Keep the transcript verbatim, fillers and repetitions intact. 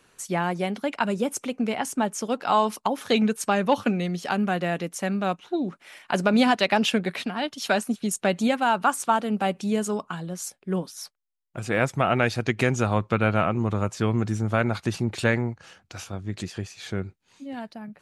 Ja, Jendrik, aber jetzt blicken wir erstmal zurück auf aufregende zwei Wochen, nehme ich an, weil der Dezember, puh. Also bei mir hat er ganz schön geknallt. Ich weiß nicht, wie es bei dir war. Was war denn bei dir so alles los? Also erstmal, Anna, ich hatte Gänsehaut bei deiner Anmoderation mit diesen weihnachtlichen Klängen. Das war wirklich richtig schön. Ja, danke.